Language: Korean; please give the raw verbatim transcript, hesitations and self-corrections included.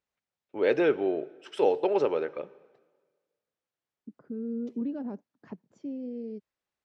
뭐 애들 뭐 숙소 어떤 거 잡아야 될까요? 그 우리가 다 같이